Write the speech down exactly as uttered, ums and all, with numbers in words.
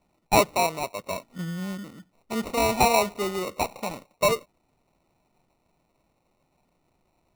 I found out about that. Mm-hmm. And so how I figure it that point.